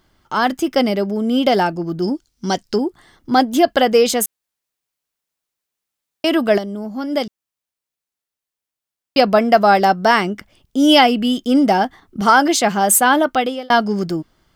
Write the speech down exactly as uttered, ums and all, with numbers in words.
ಆರ್ಥಿಕ ನೆರವು ನೀಡಲಾಗುವುದು ಮತ್ತು ಮಧ್ಯಪ್ರದೇಶ ಷೇರುಗಳನ್ನು ಹೊಂದಲಿದೆ. ರಾಷ್ಟ್ರೀಯ ಬಂಡವಾಳ ಬ್ಯಾಂಕ್ ಇಐಬಿ ಯಿಂದ ಭಾಗಶಃ ಸಾಲ ಪಡೆಯಲಾಗುವುದು.